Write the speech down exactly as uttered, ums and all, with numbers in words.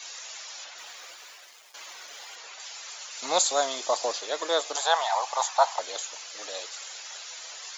Мы с вами не похожи. Я гуляю с друзьями, а вы просто так по лесу гуляете.